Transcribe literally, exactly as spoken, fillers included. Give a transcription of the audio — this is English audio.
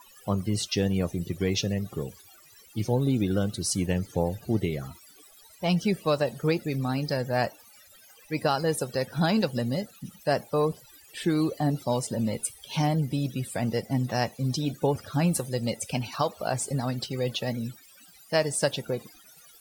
on this journey of integration and growth, if only we learn to see them for who they are. Thank you for that great reminder that regardless of the kind of limit, that both true and false limits can be befriended, and that indeed both kinds of limits can help us in our interior journey. That is such a great